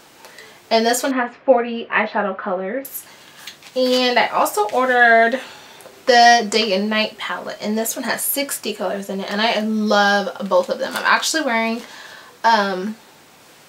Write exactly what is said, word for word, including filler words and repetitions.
And this one has forty eyeshadow colors. And I also ordered the Day and Night palette, and this one has sixty colors in it, and I love both of them. I'm actually wearing um